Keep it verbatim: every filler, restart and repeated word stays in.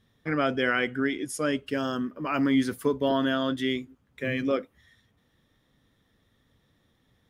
about there, I agree. It's like um, I'm going to use a football analogy. Okay, look,